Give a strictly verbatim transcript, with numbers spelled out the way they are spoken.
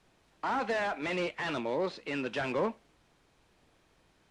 Are there many animals in the jungle?